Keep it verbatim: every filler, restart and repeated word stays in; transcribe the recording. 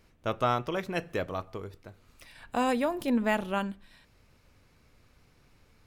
Tota, tuleeko nettiä pelattua yhtään? Uh, jonkin verran.